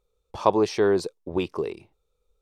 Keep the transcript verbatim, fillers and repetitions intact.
Publishers Weekly.